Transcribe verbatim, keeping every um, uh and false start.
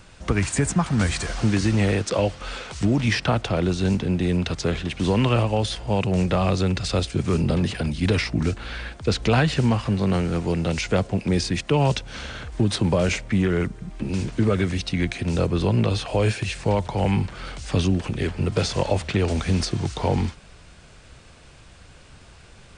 Berichts jetzt machen möchte. Und wir sehen ja jetzt auch, wo die Stadtteile sind, in denen tatsächlich besondere Herausforderungen da sind. Das heißt, wir würden dann nicht an jeder Schule das Gleiche machen, sondern wir würden dann schwerpunktmäßig dort, wo zum Beispiel übergewichtige Kinder besonders häufig vorkommen, versuchen eben eine bessere Aufklärung hinzubekommen.